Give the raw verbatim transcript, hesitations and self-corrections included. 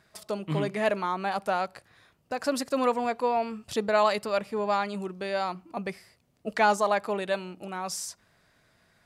v tom, kolik mm. her máme a tak, tak jsem si k tomu rovnou jako přibrala i to archivování hudby, a abych ukázala jako lidem u nás,